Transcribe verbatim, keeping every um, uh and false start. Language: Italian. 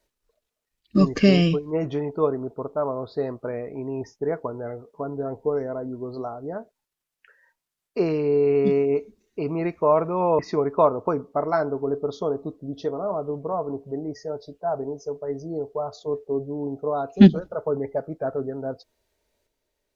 Quindi Ok. comunque i miei genitori mi portavano sempre in Istria quando, era- quando ancora era Jugoslavia e, e mi ricordo, sì, lo ricordo, poi parlando con le persone tutti dicevano, no, ma Dubrovnik, bellissima città, bellissimo paesino, qua sotto, giù in Croazia, eccetera, poi mi è capitato di andarci